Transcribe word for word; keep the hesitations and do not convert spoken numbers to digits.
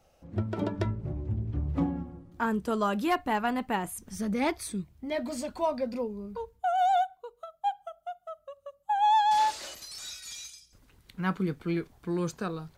Antologija pevane pesme. Za decu? Nego za koga drugog. Napolje pljuštala.